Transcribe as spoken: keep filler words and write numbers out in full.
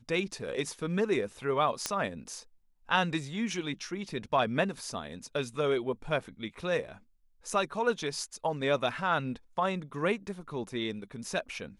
data is familiar throughout science, and is usually treated by men of science as though it were perfectly clear. Psychologists, on the other hand, find great difficulty in the conception.